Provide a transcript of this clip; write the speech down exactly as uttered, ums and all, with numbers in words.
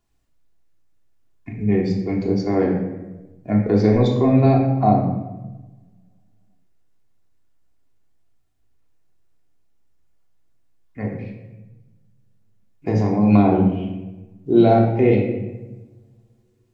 Listo, entonces a ver, empecemos con la A. Uy, empezamos mal. La E.